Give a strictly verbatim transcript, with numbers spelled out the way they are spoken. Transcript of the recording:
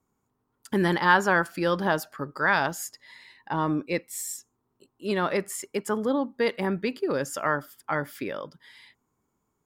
And then as our field has progressed, um, it's, you know, it's it's a little bit ambiguous, our our field.